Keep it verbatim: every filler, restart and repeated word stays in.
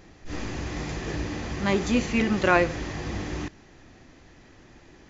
найди фильм драйв